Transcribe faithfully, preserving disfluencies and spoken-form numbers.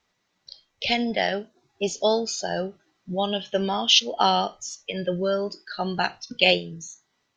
Kendo is also one of the martial arts in the World Combat Games.